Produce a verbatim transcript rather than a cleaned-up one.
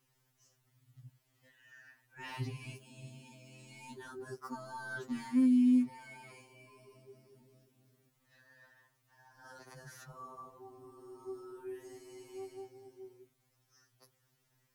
Reading on the cold day of the forest.